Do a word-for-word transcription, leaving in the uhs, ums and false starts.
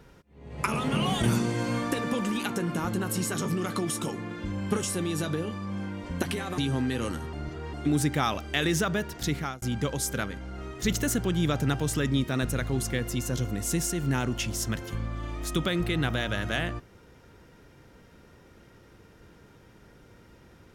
Alan Malone! Ten podlý atentát na císařovnu rakouskou. Proč jsem ji zabil? Tak já vám Mirona. Muzikál Elizabeth přichází do Ostravy. Přijďte se podívat na poslední tanec rakouské císařovny Sisy v náručí smrti. Vstupenky na w w w